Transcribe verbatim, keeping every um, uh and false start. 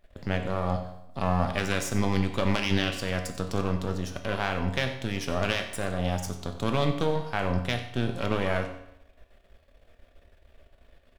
meg a, a, ezzel szemben mondjuk a Mariners-el játszott a Toronto, az is három kettő, és a Reds ellen játszott a Toronto, három kettő, a Royal